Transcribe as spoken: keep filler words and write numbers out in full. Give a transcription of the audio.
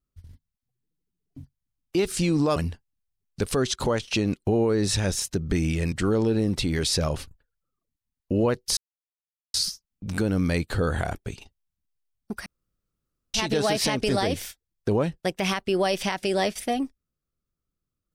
if you love, the first question always has to be, and drill it into yourself, what's going to make her happy? Okay. She happy wife, happy life? The what? Like the happy wife, happy life thing?